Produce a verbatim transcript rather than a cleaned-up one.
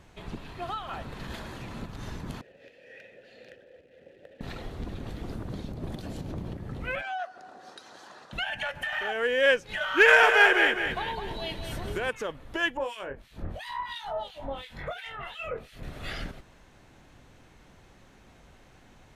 God! There he is! Yeah, baby! Holy That's a big boy! Oh my God!